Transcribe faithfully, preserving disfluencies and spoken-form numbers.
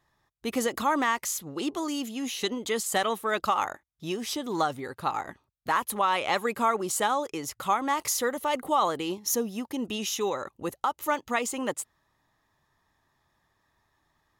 Because at CarMax, we believe you shouldn't just settle for a car. You should love your car. That's why every car we sell is CarMax certified quality, so you can be sure with upfront pricing that's...